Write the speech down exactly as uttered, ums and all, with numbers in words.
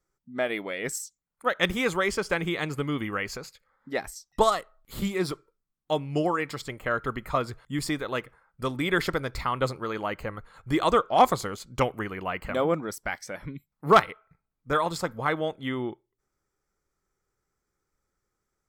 many ways. Right, and he is racist, and he ends the movie racist. Yes. But he is a more interesting character because you see that, like, the leadership in the town doesn't really like him. The other officers don't really like him. No one respects him. Right. They're all just like, why won't you...